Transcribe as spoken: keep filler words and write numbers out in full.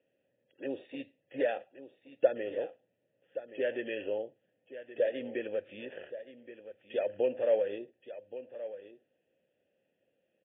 Mais aussi, tu as ta maison, tu as des maisons, tu as une belle voiture, tu as bon travail, tu as bon travail.